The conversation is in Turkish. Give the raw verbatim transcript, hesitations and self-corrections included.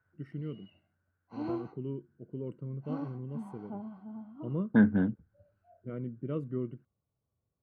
düşünüyordum. Yani ben okulu, okul ortamını falan inanılmaz severim. Ama Hı hı. yani biraz gördük